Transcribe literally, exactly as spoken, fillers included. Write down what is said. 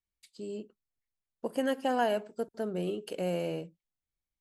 que, porque naquela época também, é,